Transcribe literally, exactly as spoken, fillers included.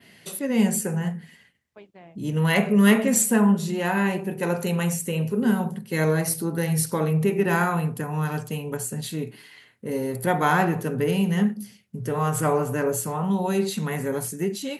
Diferença, né? Pois é. E não é, não é questão de, ai, porque ela tem mais tempo, não, porque ela estuda em escola integral, então ela tem bastante eh, trabalho também, né? Então as aulas dela são à noite, mas ela se dedica.